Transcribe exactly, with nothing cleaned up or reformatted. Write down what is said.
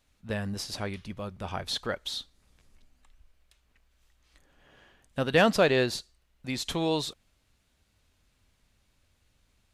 then this is how you debug the Hive scripts. Now the downside is these tools